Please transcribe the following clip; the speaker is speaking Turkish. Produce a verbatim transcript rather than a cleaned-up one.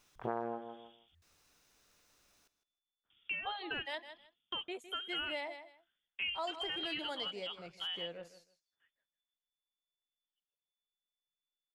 O yüzden biz size altı kilo limon hediye etmek istiyoruz.